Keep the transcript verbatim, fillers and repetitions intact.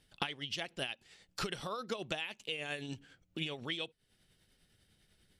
I reject that. Could her go back and, you know, reopen?